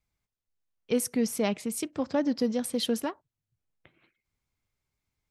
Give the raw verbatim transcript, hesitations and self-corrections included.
Est-ce que c'est accessible pour toi de te dire ces choses-là?